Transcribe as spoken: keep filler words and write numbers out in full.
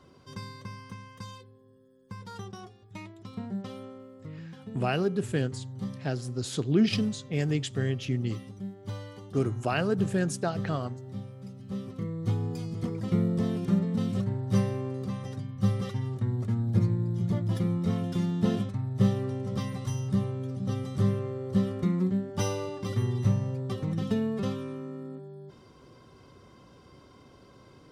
Violet Defense has the solutions and the experience you need. Go to violet defense dot com.